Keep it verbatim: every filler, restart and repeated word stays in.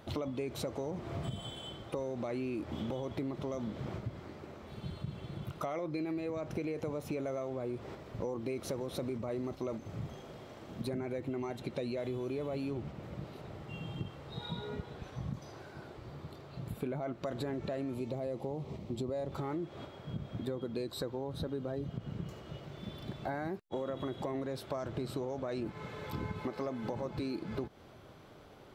मतलब देख सको तो भाई बहुत ही मतलब काड़ो दिन में बात के लिए तो बस ये लगाओ भाई। और देख सको सभी भाई मतलब जनाज़ा की नमाज की तैयारी हो रही है भाइयों। फ़िलहाल प्रेजेंट टाइम विधायक हो जुबैर खान, जो कि देख सको सभी भाई हैं। और अपने कांग्रेस पार्टी से हो भाई मतलब बहुत ही दुख